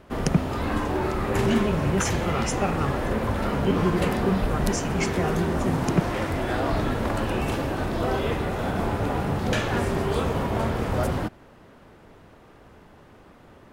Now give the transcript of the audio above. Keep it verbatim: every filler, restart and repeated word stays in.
Hemen bereziko aztarna batzuk, adibidea kontu batez iristea ahalbidetzen dute.